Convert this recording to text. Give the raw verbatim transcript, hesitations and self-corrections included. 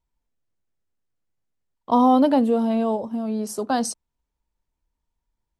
哦，那感觉很有很有意思。我感觉